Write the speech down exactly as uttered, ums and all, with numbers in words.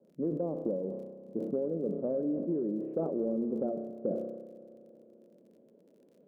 Near Bothwell, this morning a party of Erie shot one without success.